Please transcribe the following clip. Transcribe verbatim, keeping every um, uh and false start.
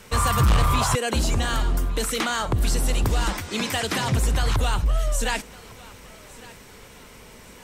Pensava que era fixe ser original, pensei mal, fiz a ser igual, imitar o tal para ser tal e qual. Será que